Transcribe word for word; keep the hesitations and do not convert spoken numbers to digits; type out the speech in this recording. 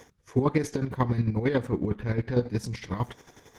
Vorgestern kam ein neuer Verurteilter, dessen Straftat